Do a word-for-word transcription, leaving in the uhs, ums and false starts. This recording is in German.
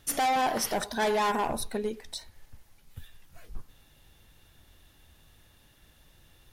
Die Lebensdauer ist auf drei Jahre ausgelegt.